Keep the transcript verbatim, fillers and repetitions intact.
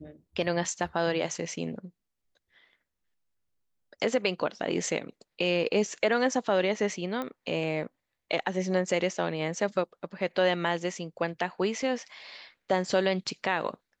que era un estafador y asesino. Esa es bien corta, dice, eh, es, era un estafador y asesino, eh, eh, asesino en serie estadounidense, fue objeto de más de cincuenta juicios tan solo en Chicago.